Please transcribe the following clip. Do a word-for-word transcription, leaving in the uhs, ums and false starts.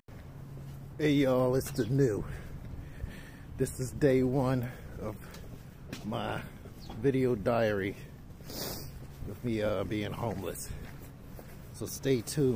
Hey y'all, it's the new. This is day one of my video diary of me uh, being homeless. So stay tuned.